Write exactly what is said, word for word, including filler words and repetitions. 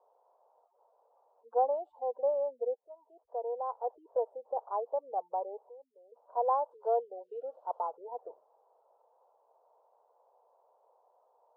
ગણેશ હેગડેએ નૃત્યાંકિત કરેલા અતિ પ્રસિદ્ધ આઇટમ નંબરે તેમને ખલાસ ગર્લનું બિરુદ અપાવ્યું હતું.